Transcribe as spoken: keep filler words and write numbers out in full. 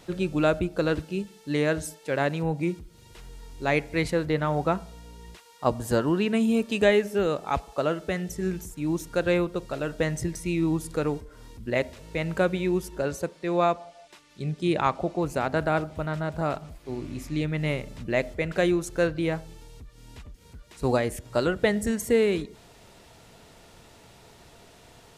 की गुलाबी कलर की लेयर्स चढ़ानी होगी, लाइट प्रेशर देना होगा। अब ज़रूरी नहीं है कि गाइज आप कलर पेंसिल्स यूज़ कर रहे हो तो कलर पेंसिल्स ही यूज़ करो, ब्लैक पेन का भी यूज़ कर सकते हो आप। इनकी आँखों को ज़्यादा डार्क बनाना था तो इसलिए मैंने ब्लैक पेन का यूज़ कर दिया। सो गाइस कलर पेंसिल से